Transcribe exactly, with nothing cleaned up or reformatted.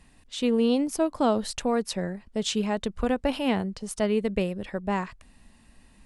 She leaned so close towards her that she had to put up a hand to steady the babe at her back.